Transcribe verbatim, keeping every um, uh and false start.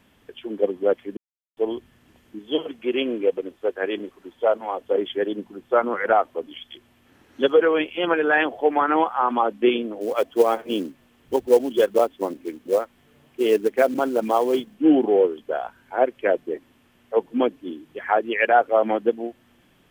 چونکە ڕزگارکردن زۆر گرنگە بەنسبەت هەرێمی کوردستان و ئاسایش هەرێمی کوردستان و عێراق بەگشتی لەبەرەوەی ئێمە لەلایەن خۆمانەوە ئامادەین و ئەتوانین وەکو هەموو جار باسمان کردووە کە هێزەکانمان لە ماوەی دوو ڕۆژدا هەر کاتێک حکوومەتی اتحادی عێراق ئامادە بوو